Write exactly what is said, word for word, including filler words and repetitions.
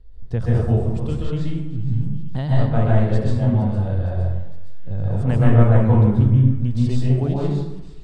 ter gevolgobstructie, mm-hmm. waarbij de stembanden, uh, uh, of nee, waarbij de conductie niet, niet simpel is.